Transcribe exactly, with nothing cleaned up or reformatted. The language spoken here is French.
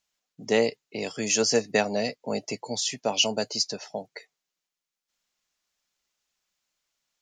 Des et rue Joseph Vernet ont été conçus par Jean-Baptiste Franck.